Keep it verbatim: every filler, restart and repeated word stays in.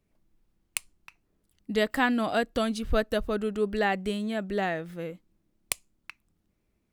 Ɖeka nɔ etɔ̃ dzi ƒe teƒeɖoɖo blaade nye blaeve.